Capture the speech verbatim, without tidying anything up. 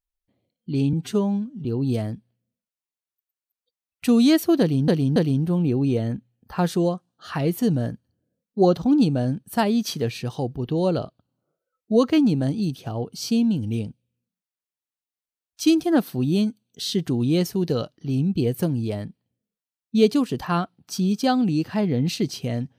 临终留言。主耶稣的临的临的临终留言，他说：孩子们，我同你们在一起的时候不多了，我给你们一条新命令。今天的福音是主耶稣的临别赠言，也就是他即将离开人世前